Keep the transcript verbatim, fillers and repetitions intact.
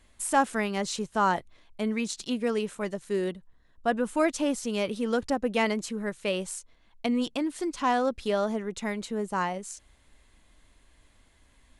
suffering as she thought, and reached eagerly for the food. But before tasting it, he looked up again into her face, and the infantile appeal had returned to his eyes.